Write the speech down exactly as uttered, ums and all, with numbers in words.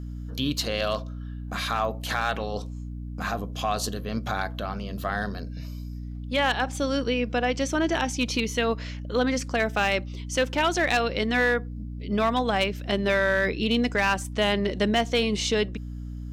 detail how cattle have a positive impact on the environment. Yeah, absolutely. But I just wanted to ask you too. So let me just clarify. So if cows are out in their normal life and they're eating the grass, then the methane should be